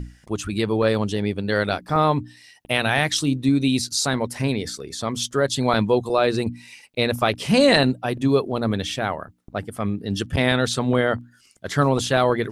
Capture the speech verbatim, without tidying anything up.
which we give away on jamie vandera dot com. And I actually do these simultaneously. So I'm stretching while I'm vocalizing. And if I can, I do it when I'm in a shower. Like if I'm in Japan or somewhere, I turn on the shower, get